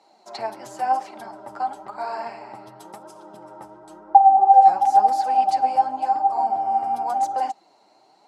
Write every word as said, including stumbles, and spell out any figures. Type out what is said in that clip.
Tell yourself you're not gonna cry. Felt so sweet to be on your own. Once blessed.